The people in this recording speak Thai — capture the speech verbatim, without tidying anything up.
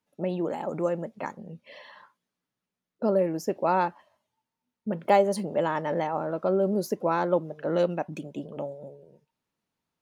ไม่อยู่แล้วด้วยเหมือนกัน ก็เลยรู้สึกว่า มันใกล้จะถึงเวลานั้นแล้ว แล้วก็เริ่มรู้สึกว่า ลมมันก็เริ่มแบบดิ่ง ๆ ลง